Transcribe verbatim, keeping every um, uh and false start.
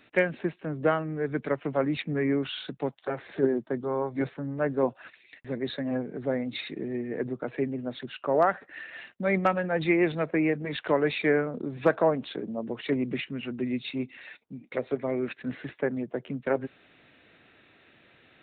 ten system zdalny wypracowaliśmy już podczas tego wiosennego zawieszenia zajęć edukacyjnych w naszych szkołach. No i mamy nadzieję, że na tej jednej szkole się zakończy, no bo chcielibyśmy, żeby dzieci pracowały w tym systemie takim tradycyjnym,